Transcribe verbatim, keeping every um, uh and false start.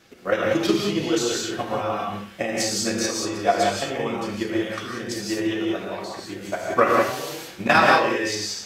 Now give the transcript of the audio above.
Right? Like, who took the enlisters to come around and submit some of these guys anyone to give it credence and the idea that like laws could be effective? Right. Nowadays,